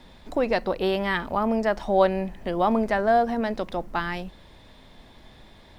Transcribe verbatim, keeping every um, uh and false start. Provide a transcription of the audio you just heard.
คุยกับตัวเองอะว่ามึงจะทนหรือว่ามึงจะเลิกให้มันจบๆไป